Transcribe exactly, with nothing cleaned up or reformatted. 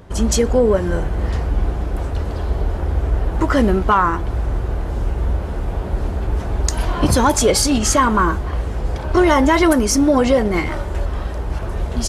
已经接过吻了，不可能吧？你总要解释一下嘛，不然人家认为你是默认呢。你